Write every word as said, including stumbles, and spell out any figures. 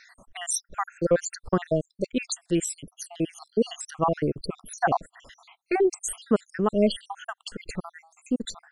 As our first point, the each of these states leads value to itself, and some of the life will help to return in the future.